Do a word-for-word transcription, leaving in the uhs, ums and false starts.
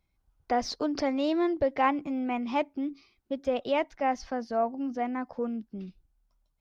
Das Unternehmen begann in Manhattan mit der Erdgasversorgung seiner Kunden.